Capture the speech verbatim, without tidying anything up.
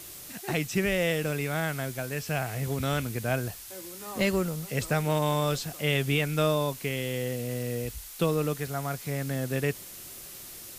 Aitziber Oliván, alcaldesa, Egunon, ¿qué tal? Egunon. Estamos eh, viendo que todo lo que es la margen eh, derecha